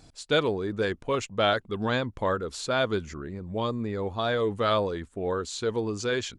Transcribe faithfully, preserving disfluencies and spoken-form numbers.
Steadily they pushed back the rampart of savagery and won the Ohio Valley for civilization.